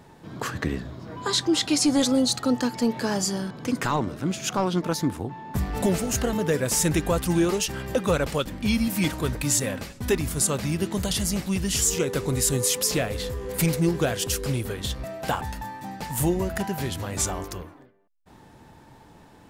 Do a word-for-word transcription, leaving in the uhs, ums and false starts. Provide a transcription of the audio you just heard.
O que foi, querido? Acho que me esqueci das lentes de contacto em casa. Tem calma, vamos buscá-las no próximo voo. Com voos para a Madeira a sessenta e quatro euros, agora pode ir e vir quando quiser. Tarifa só de ida com taxas incluídas, sujeita a condições especiais. vinte mil lugares disponíveis. TAP. Voa cada vez mais alto.